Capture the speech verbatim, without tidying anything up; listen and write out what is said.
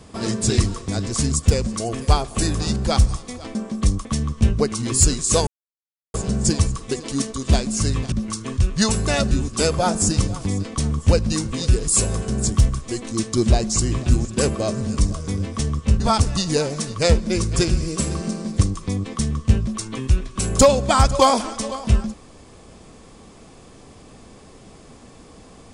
Got the system of Africa. When you say something, make you do like say. You never, you never see. When you hear something, make you do like say. You never, never hear anything. Tobacco.